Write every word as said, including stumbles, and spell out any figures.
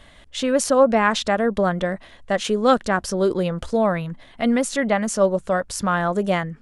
She was so abashed at her blunder that she looked absolutely imploring, and Mister Dennis Oglethorpe smiled again.